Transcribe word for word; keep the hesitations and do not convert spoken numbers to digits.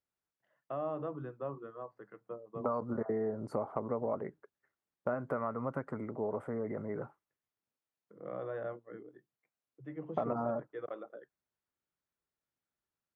اه دبلن دبلن، اه افتكرتها دبلن. دبلن صح، برافو عليك. لا انت معلوماتك الجغرافية جميلة. آه لا يا عم، عيب عليك. ما تيجي نخش انا مسابقة كده ولا حاجة؟